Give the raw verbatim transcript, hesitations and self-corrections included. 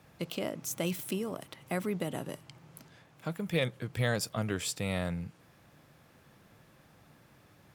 the kids. They feel it, every bit of it. How can pa- parents understand